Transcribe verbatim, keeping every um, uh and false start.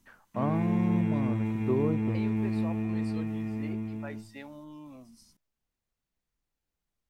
Ah, mano, que doido. Aí o pessoal começou a dizer que vai ser um